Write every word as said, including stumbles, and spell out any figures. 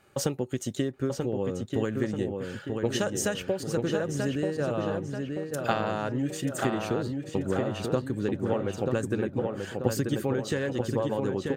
personne pour critiquer, peu personne pour, pour, critiquer, pour élever le game. Pour Donc ça, ça, je pense que ça peut déjà vous aider à, à mieux filtrer les choses. Donc voilà, j'espère que vous allez pouvoir le mettre en place dès maintenant. Pour ceux qui font le challenge et qui vont avoir des retours,